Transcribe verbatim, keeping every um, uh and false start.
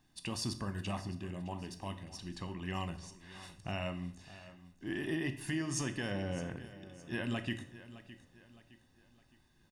just as Bernard Jackman did on Monday's podcast, to be totally honest. Um, it, it feels like a, yeah, like you.